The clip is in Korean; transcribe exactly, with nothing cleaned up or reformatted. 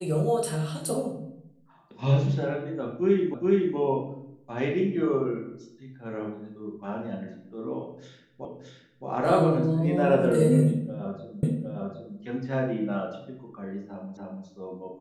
영어 잘 하죠? 아주 잘합니다. 거의 거의 뭐 바이링구얼 스피커라고 해도 과언이 아닐 정도로 뭐, 뭐 아랍어는 이 나라 어, 들 네. 모르니까 좀 좀 경찰이나 출입국 관리사무소 뭐